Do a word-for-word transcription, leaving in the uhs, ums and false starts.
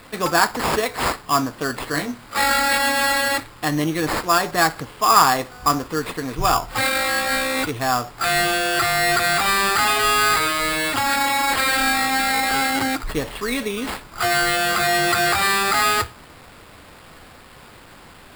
You go back to six on the third string, and then you're going to slide back to five on the third string as well. You have so you have three of these.